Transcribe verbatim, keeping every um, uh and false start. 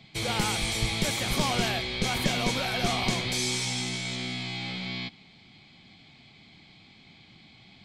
Que se jode hacia el obrero.